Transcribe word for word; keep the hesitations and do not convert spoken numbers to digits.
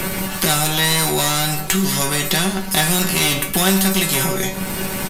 তাহলে one two হবে এটা। এখন এইট পয়েন্ট থাকলে কি হবে?